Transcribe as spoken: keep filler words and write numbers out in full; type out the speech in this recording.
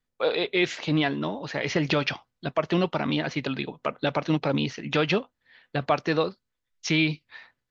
eh, es genial, ¿no? O sea, es el yo-yo. La parte uno para mí, así te lo digo, par- la parte uno para mí es el yo-yo. La parte dos, sí,